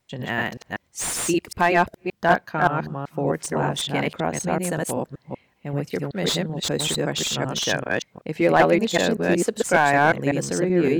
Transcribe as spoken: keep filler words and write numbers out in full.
at speakpipe.com forward slash Candy Cross Made Simple. And with your permission, we'll post your question on the show. If you're liking the show, please subscribe and leave us a review.